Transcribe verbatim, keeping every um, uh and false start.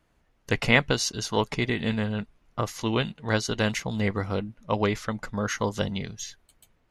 The campus is located in an affluent residential neighborhood away from commercial venues.